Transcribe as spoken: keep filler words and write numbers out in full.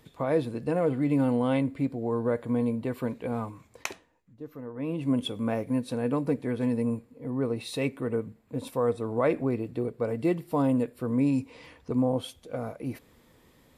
pies with it. Then I was reading online, people were recommending different um, different arrangements of magnets, and I don't think there's anything really sacred of, as far as the right way to do it, but I did find that for me, the most uh, effective